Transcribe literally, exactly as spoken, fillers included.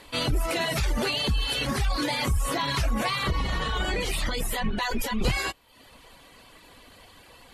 About to